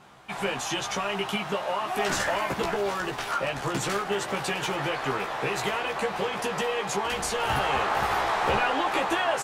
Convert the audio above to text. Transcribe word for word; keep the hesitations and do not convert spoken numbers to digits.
Defense just trying to keep the offense off the board and preserve this potential victory. He's got it complete to Diggs right side. And now look at this.